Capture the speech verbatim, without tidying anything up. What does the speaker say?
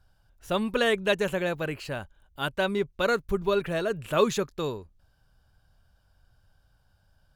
संपल्या एकदाच्या सगळ्या परीक्षा. आता मी परत फुटबॉल खेळायला जाऊ शकतो.